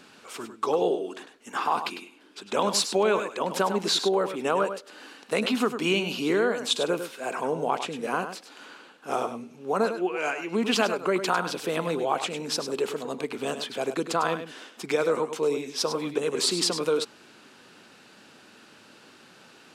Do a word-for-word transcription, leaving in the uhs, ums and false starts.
for gold in hockey. So don't spoil it. Don't tell me the score if you know it. Thank you for being here instead of at home watching that. Um, one of, uh, we've just had a great time as a family watching some of the different Olympic events. We've had a good time together. Hopefully some of you have been able to see some of those.